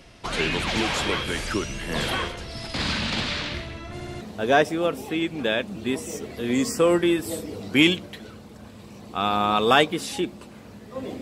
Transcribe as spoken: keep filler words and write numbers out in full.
Looks like they couldn't handle it. Uh, guys, you are seeing that this resort is built uh, like a ship.